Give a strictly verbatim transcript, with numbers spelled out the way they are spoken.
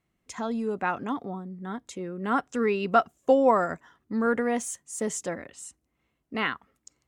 tell you about not one, not two, not three, but four murderous sisters. Now,